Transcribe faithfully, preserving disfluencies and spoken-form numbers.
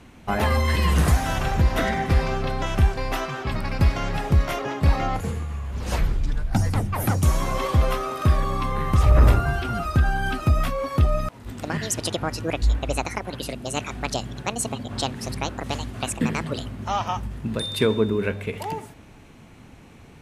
好呀。तमाम इस बच्चे के पहुंच से दूर रखिए। तबीयत ज्यादा खराब होने की सूरत में जहर खाकर मर जाए। मरने से पहले चैनल को सब्सक्राइब और बेल आइकन प्रेस करना ना भूलें। बच्चों को दूर रखें।